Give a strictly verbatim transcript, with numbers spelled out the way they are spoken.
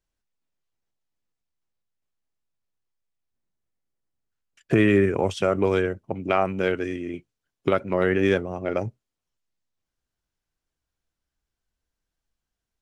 Sí, o sea, lo de Homelander y Black Noir y demás, ¿verdad?